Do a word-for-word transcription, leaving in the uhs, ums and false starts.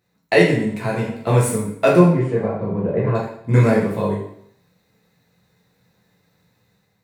ꯑꯩꯒꯤ ꯃꯤꯡ ꯊꯥꯅꯤ ꯑꯃꯁꯨꯡ ꯑꯗꯣꯝꯒꯤ ꯁꯦꯕꯥ ꯇꯧꯕꯗ ꯑꯩꯍꯥꯛ ꯅꯨꯡꯉꯥꯏꯕ ꯐꯥꯎꯏ꯫